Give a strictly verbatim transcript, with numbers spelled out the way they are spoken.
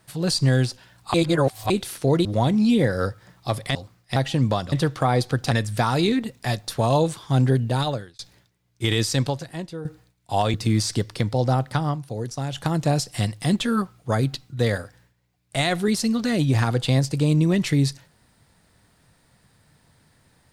listeners, I get a eight forty-one year of Action Bundle. Enterprise Protect. It's valued at twelve hundred dollars. It is simple to enter. All you do is skipkimpel.com forward slash contest and enter right there. Every single day you have a chance to gain new entries.